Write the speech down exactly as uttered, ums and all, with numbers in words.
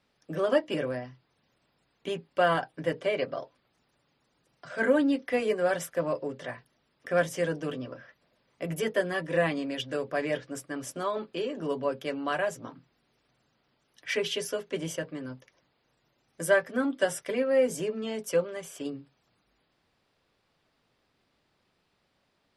Глава первая. Пиппа the Terrible. Хроника январского утра. Квартира Дурневых. Где-то на грани между поверхностным сном и глубоким маразмом. Шесть часов пятьдесят минут. За окном тоскливая зимняя темно-синь.